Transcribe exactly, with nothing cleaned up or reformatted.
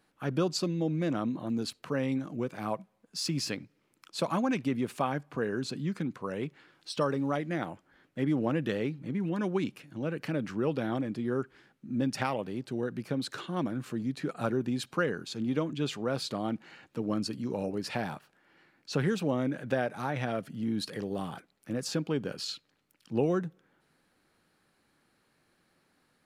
I build some momentum on this praying without ceasing. So I want to give you five prayers that you can pray starting right now. Maybe one a day, maybe one a week, and let it kind of drill down into your mentality to where it becomes common for you to utter these prayers, and you don't just rest on the ones that you always have. So here's one that I have used a lot, and it's simply this: Lord,